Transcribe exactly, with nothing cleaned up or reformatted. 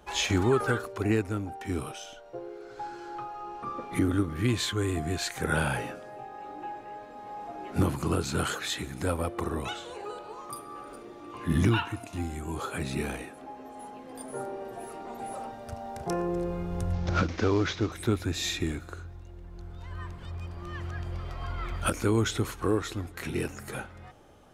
Чего так предан пес? И в любви своей бескраен, но в глазах всегда вопрос, любит ли его хозяин. От того, что кто-то сек, от того, что в прошлом клетка,